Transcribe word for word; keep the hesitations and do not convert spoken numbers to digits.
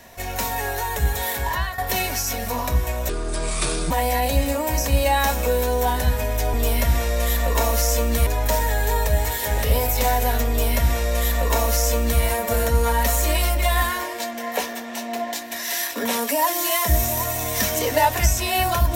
А ты всего моя иллюзия была не вовсе не, ведь рядом мне вовсе не было тебя. Много лет тебя просила